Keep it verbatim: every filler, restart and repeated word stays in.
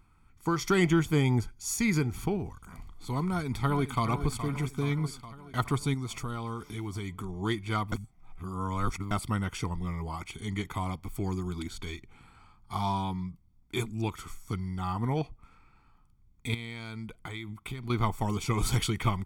for Stranger Things Season four. So I'm not entirely caught up with Stranger Things. After seeing this trailer, it was a great job. That's my next show I'm going to watch and get caught up before the release date. Um, it looked phenomenal. And I can't believe how far the show has actually come.